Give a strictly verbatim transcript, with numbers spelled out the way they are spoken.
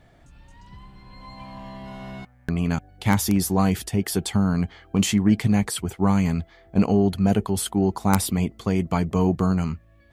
Nina. Cassie's life takes a turn when she reconnects with Ryan, an old medical school classmate played by Bo Burnham.